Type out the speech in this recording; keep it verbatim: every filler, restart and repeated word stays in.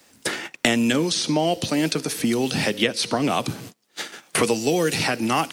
And no small plant of the field had yet sprung up, for the Lord had not